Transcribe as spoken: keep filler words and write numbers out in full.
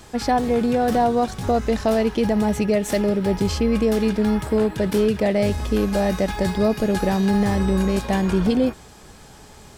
مشال ریډیو دا وخت په پېښور کې د مازدیګر څلور بجې شوي دي. اورېدونکو په دې ګړی کې به درته دوه پروګرامونه لومړی تاندې هیلې